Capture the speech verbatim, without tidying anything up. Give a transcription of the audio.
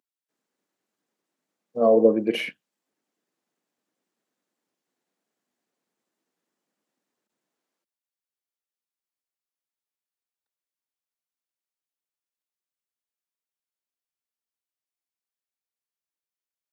Ha, olabilir.